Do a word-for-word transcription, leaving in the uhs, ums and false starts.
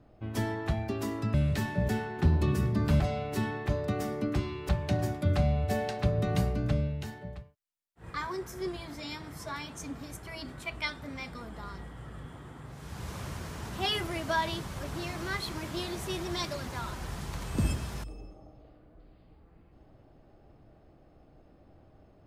To the Museum of Science and History to check out the Megalodon. Hey everybody, we're here at Mush and we're here to see the Megalodon.